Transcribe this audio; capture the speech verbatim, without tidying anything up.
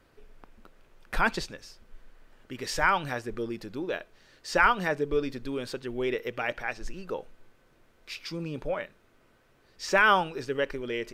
consciousness, because sound has the ability to do that. Sound has the ability to do it in such a way that it bypasses ego. Extremely important. Sound is directly related